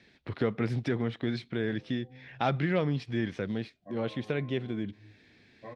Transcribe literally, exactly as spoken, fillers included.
Porque eu apresentei algumas coisas pra ele que abriram a mente dele, sabe? Mas eu acho que eu estraguei a vida dele.